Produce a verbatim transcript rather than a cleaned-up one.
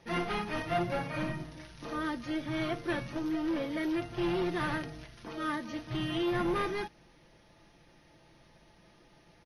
आज है प्रथम मिलन की रात, आज की अमर